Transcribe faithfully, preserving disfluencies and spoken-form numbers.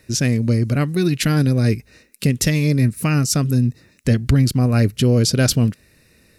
the same way, but I'm really trying to like contain and find something that brings my life joy. So that's what I'm